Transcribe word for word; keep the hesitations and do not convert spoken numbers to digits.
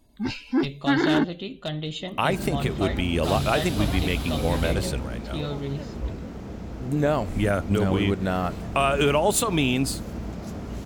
The causality condition. I think it would be a lot. I think we'd be making more medicine right now. Theories. No. Yeah. No, no we, we would not. Uh, it also means